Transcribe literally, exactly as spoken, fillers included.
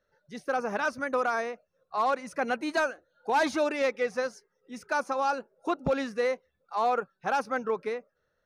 जिस तरह से हैरासमेंट हो रहा है और इसका नतीजा क्वाश हो रही है केसेस, इसका सवाल खुद पुलिस दे और हैरासमेंट रोके।